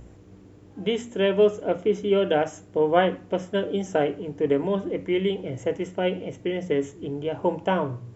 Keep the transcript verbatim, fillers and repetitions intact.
These travels aficionados provide personal insight into the most appealing and satisfying experiences in their hometown